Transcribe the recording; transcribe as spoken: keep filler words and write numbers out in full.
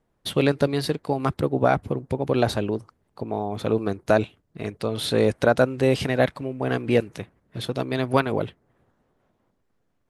suelen también ser como más preocupadas por un poco por la salud, como salud mental. Entonces tratan de generar como un buen ambiente. Eso también es bueno igual.